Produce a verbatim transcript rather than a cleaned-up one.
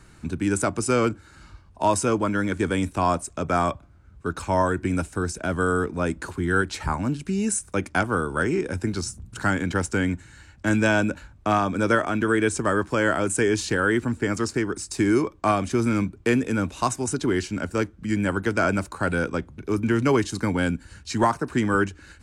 to be this episode. Also wondering if you have any thoughts about Ricard being the first ever, like, queer challenge beast, like, ever, right? I think just kind of interesting. And then um, another underrated Survivor player, I would say, is Sherry from Fans vs. Favorites two. Um, she was in, in, in an impossible situation. I feel like you never give that enough credit. Like, it was, there was no way she was going to win. She rocked the pre-merge.